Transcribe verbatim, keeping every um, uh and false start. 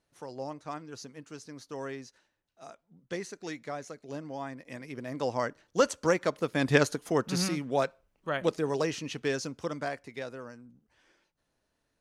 for a long time. There's some interesting stories. Uh, basically, guys like Len Wein and even Englehart, let's break up the Fantastic Four to mm-hmm. see what right. what their relationship is and put them back together. And